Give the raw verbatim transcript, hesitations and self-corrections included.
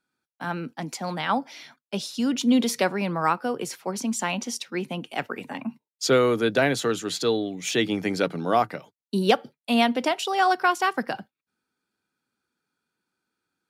um, until now, a huge new discovery in Morocco is forcing scientists to rethink everything. So the dinosaurs were still shaking things up in Morocco? Yep, and potentially all across Africa.